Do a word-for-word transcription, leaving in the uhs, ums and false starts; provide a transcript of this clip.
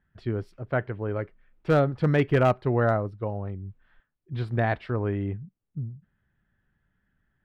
to effectively like to to make it up to where I was going, just naturally